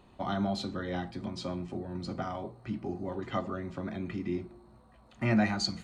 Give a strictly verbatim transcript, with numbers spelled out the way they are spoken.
I am also very active on some forums about people who are recovering from N P D, and I have some